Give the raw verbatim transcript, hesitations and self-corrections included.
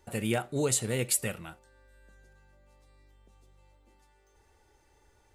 batería U S B externa.